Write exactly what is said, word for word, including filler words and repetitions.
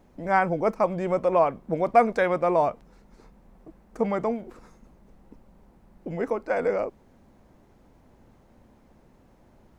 งานผมก็ทำดีมาตลอดผมก็ตั้งใจมาตลอดทำไมต้องผมไม่เข้าใจเลยครับ